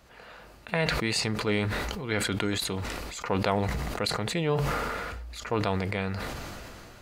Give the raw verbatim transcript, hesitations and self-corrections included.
And we simply, all we have to do is to scroll down, press continue, scroll down again,